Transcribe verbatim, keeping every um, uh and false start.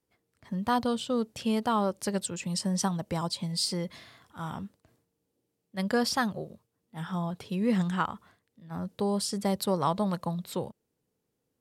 可能大多数贴到这个族群身上的标签是啊、呃，能歌善舞，然后体育很好，然后多是在做劳动的工作。